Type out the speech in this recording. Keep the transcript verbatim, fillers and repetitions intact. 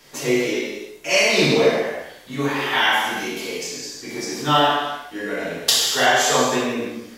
take it anywhere, you have to get cases. Because if not, you're going to scratch something,